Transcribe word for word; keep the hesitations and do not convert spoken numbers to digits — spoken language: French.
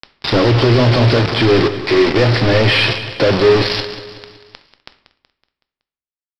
Sa représentante actuelle est Verknecht Tadeusz